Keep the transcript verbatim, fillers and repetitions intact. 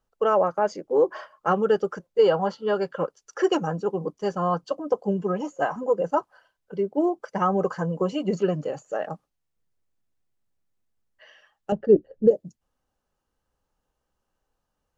돌아와 가지고 아무래도 그때 영어 실력에 그렇 크게 만족을 못 해서 쪼금 더 공부를 했어요, 한국에서. 그리고 그다음으로 간 곳이 뉴질랜드였어요. 아 그 네.